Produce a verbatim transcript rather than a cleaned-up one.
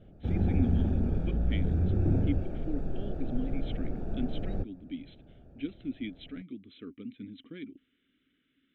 Seizing the wall with foot paces, he put forth all his mighty strength and strangled the beast, just as he had strangled the serpent in his cradle.